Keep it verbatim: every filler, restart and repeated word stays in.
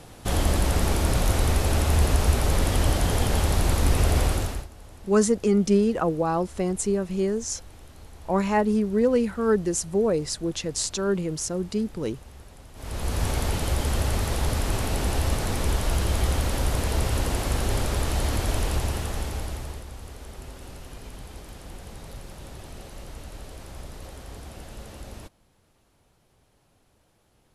Was it indeed a wild fancy of his? Or had he really heard this voice which had stirred him so deeply?